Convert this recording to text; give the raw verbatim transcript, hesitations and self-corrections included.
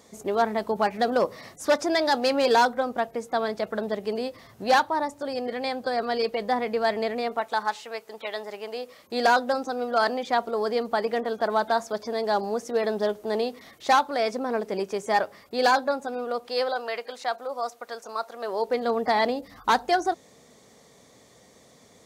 నివారణకు పట్టణంలో స్వచ్ఛందంగా మేమే లాక్డౌన్ ప్రకటిస్తామని చెప్పడం జరిగింది. వ్యాపారస్తులు ఈ నిర్ణయంతో ఎమ్మెల్యే పెద్దారెడ్డి వారి నిర్ణయం పట్ల హర్షం వ్యక్తం చేయడం జరిగింది. ఈ లాక్డౌన్ సమయంలో అన్ని షాపులు ఉదయం పది గంటల తర్వాత స్వచ్ఛందంగా మూసివేయడం జరుగుతుందని షాపుల యజమానులు తెలియజేశారు. ఈ లాక్డౌన్ సమయంలో కేవలం మెడికల్ షాపులు, హాస్పిటల్స్ మాత్రమే ఓపెన్ లో ఉంటాయని, అత్యవసర